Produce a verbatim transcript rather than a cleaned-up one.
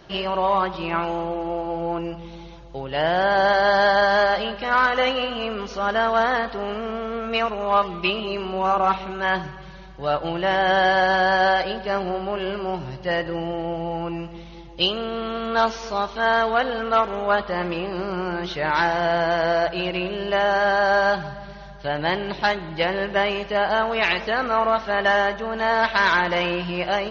راجعون أولئك عليهم صلوات من ربهم ورحمة وأولئك هم المهتدون إن الصفا والمروة من شعائر الله فمن حج البيت أو اعتمر فلا جناح عليه أن